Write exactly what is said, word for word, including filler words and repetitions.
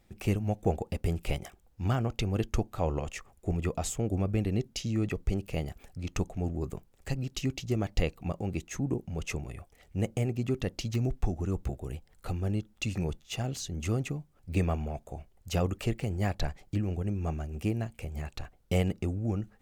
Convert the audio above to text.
ker mokwongo e piny Kenya. Ma notimore tok kawo loch kuom jo asungu ma bende ne tiyo jo piny Kenya gi tok moruodho, ka gitiyo tije matek ma onge chudo mochomo yo. Ne en gi jota tije mopogore opogore, kama ne ting'o Charles Njonjo gi mamoko. Jaod ker Kenyatta iluongo ni Mama Ngina Kenyatta. En e wuon